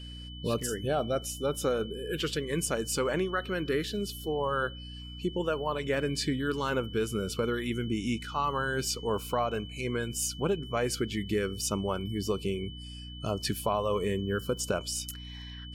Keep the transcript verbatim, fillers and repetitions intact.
Well, that's, yeah, that's that's an interesting insight. So any recommendations for people that want to get into your line of business, whether it even be e-commerce or fraud and payments? What advice would you give someone who's looking uh, to follow in your footsteps?